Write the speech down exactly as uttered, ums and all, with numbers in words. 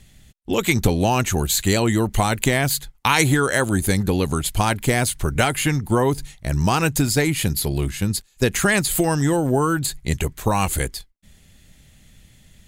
Looking to launch or scale your podcast? I Hear Everything delivers podcast production, growth, and monetization solutions that transform your words into profit.